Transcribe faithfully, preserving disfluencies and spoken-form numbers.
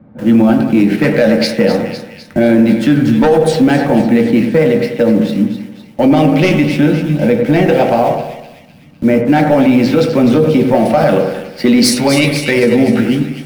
du moine, qui est faite à l'externe. Une étude du bâtiment complet qui est fait à l'externe aussi. On demande plein d'études, avec plein de rapports. Maintenant qu'on les a, c'est pas nous autres qui les font faire, là. C'est les citoyens qui payent un gros prix